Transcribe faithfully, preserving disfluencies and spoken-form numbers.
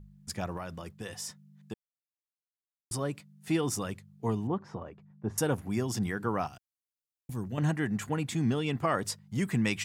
It's got a ride like this. It feels like, feels like, or looks like the set of wheels in your garage. Over one hundred twenty-two million parts, you can make sure